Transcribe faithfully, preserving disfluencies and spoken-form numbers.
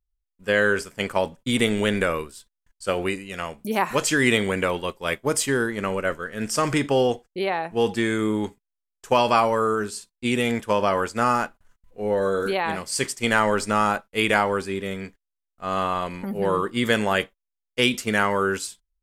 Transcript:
there's a thing called eating windows. So we, you know, yeah. what's your eating window look like? What's your, you know, whatever. And some people yeah. will do twelve hours eating, twelve hours not, or, yeah. you know, sixteen hours not, eight hours eating, um, mm-hmm. or even like eighteen hours